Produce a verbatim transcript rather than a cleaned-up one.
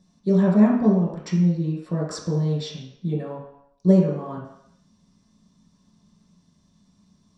You'll have ample opportunity for explanation, you know, later on.